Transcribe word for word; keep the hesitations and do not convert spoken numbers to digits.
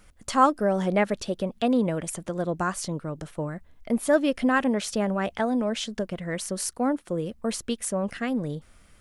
The tall girl had never taken any notice of the little Boston girl before, and Sylvia could not understand why Eleanor should look at her so scornfully or speak so unkindly.